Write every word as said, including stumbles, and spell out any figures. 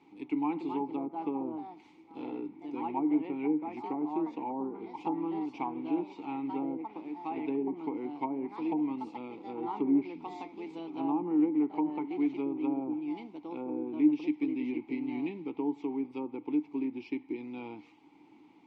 It reminds us of that uh, uh, the migrant and refugee crisis are common challenges, and uh, they require, require common uh, uh, solutions. And I'm in regular contact with uh, the uh, leadership in the European Union, but also with uh, the political leadership in uh,